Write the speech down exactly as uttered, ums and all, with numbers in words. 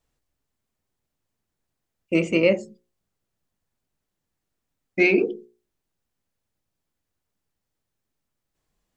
Sí, sí es. Sí.